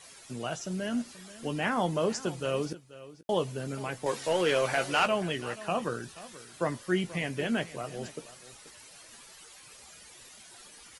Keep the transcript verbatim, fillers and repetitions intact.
less in them. Well, now most of those, all of them in my portfolio have not only recovered from pre-pandemic levels, but